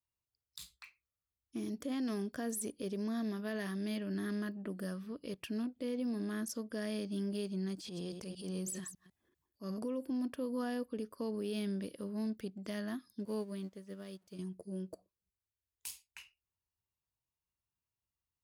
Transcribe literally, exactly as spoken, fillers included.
Ente eno nkazi erimu amabala ameeru n'amaddugavu etunudde eri mu maaso gaayo eringa erina kye yeetegereza. Waggulu ku mutwe gwayo kuliko obuyembe obumpi ddala ng'obw'ente ze bayita enkunku.